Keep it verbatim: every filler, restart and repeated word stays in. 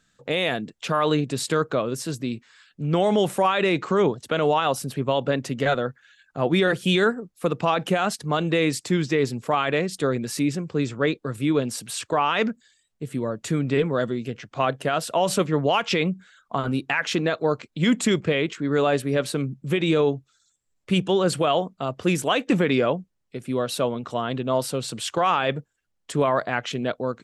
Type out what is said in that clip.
and Charlie DiSturco. This is the Normal Friday crew. It's been a while since we've all been together. Uh, we are here for the podcast Mondays, Tuesdays, and Fridays during the season. Please rate, review, and subscribe if you are tuned in wherever you get your podcasts. Also, if you're watching on the Action Network YouTube page, we realize we have some video people as well. Uh, please like the video if you are so inclined, and also subscribe to our Action Network